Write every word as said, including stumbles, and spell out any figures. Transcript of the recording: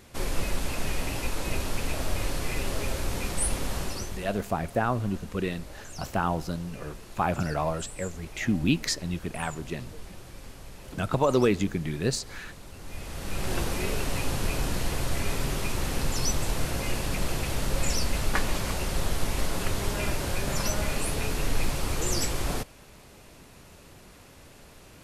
The other five thousand, you can put in a thousand or five hundred dollars every two weeks, and you could average in. Now, a couple other ways you can do this.